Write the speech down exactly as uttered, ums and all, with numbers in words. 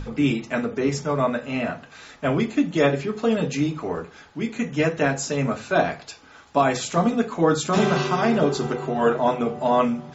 beat and the bass note on the and. Now we could get, if you're playing a G chord, we could get that same effect by strumming the chord, strumming the high notes of the chord on the on